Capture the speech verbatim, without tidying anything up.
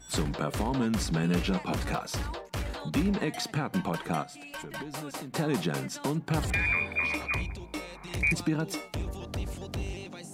zum Performance Manager Podcast, dem Expertenpodcast für Business Intelligence und Performance. Inspiration.